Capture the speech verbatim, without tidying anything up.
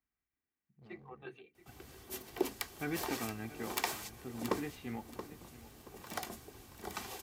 結構私喋ったからね今日。ちょっとリフレッシュも。